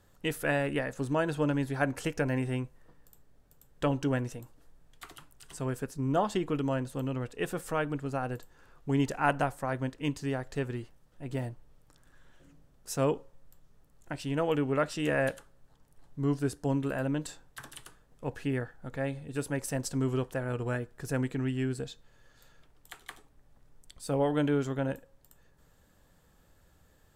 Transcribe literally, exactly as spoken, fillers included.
If, uh, yeah, if it was minus one, that means we hadn't clicked on anything. Don't do anything. So if it's not equal to minus one, in other words, if a fragment was added, we need to add that fragment into the activity again. So, actually, you know what we'll do? We'll actually uh, move this bundle element up here, okay? It just makes sense to move it up there out of the way, because then we can reuse it. So what we're going to do is we're going to